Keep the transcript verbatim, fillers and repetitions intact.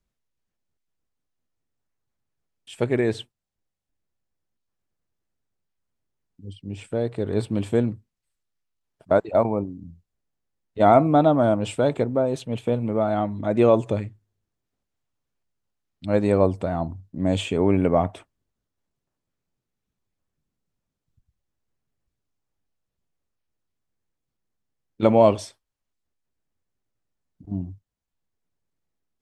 مش فاكر اسم. مش مش فاكر اسم الفيلم. ادي اول. يا عم انا ما مش فاكر بقى اسم الفيلم بقى يا عم، ادي غلطة اهي. ادي غلطة يا عم، ماشي قول اللي بعده. لا مؤاخذة. مم.